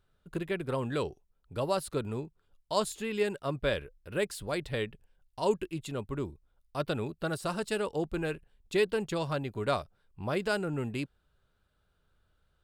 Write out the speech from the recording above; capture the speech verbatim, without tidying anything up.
cricket గ్రౌండ్లో గవాస్కర్ను Australian umpire rex Whitehead out ఇచ్చినప్పుడు, అతను తన సహచర ఓపెనర్ చేతన్ చౌహాన్ని కూడా మైదానం నుండి